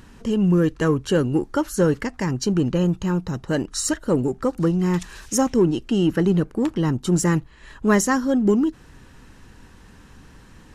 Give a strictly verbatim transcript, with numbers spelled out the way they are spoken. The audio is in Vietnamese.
Thêm mười tàu chở ngũ cốc rời các cảng trên Biển Đen theo thỏa thuận xuất khẩu ngũ cốc với Nga do Thổ Nhĩ Kỳ và Liên Hợp Quốc làm trung gian. Ngoài ra hơn bốn mươi